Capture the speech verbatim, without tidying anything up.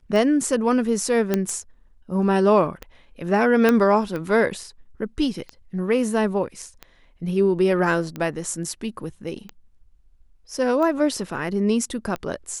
Then said one of his servants, O my lord, if thou remember aught of verse, repeat it, and raise thy voice, and he will be aroused by this and speak with thee. So I versified in these two couplets.